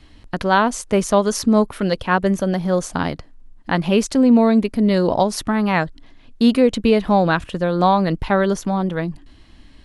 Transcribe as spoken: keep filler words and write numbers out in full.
At last they saw the smoke from the cabins on the hillside, and hastily mooring the canoe, all sprang out, eager to be at home after their long and perilous wandering.